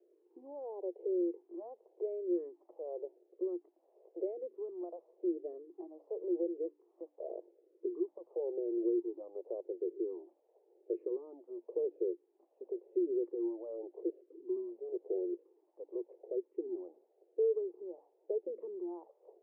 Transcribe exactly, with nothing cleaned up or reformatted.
Your attitude. That's dangerous, Ted. Look, bandits wouldn't let us see them, and they certainly wouldn't just sit there. The group of four men waited on the top of the hill. As Shallan drew closer, she could see that they were wearing crisp blue uniforms that looked quite genuine. We'll wait here. They can come to us.